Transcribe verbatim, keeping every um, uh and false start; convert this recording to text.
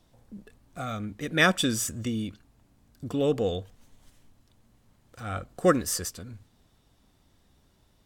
um, it matches the global uh, coordinate system